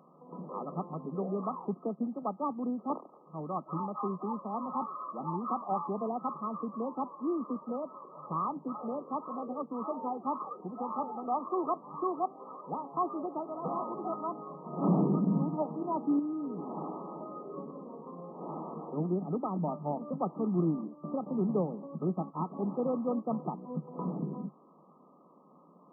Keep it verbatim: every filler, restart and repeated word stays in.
เอาละครับมาถึงโรงเรียนวัดขุดกระทิงจังหวัดราชบุรีครับเข้ารอบชิงมาสี่ปีซ้อนนะครับวันนี้ครับออกตัวไปแล้วครับผ่านสิบเมตรครับยี่สิบเมตรสามสิบเมตรครับกำลังจะเข้าสู่เส้นชัยครับคุณผู้ชมครับน้องๆสู้ครับสู้ครับและเข้าสู่เส้นชัยกันแล้วครับคุณผู้ชมครับศูนย์หกวินาทีโรงเรียนอนุบาลบ่อทองจังหวัดชลบุรีสนับสนุนโดยบริษัทอาคมเจริญยนต์จำกัด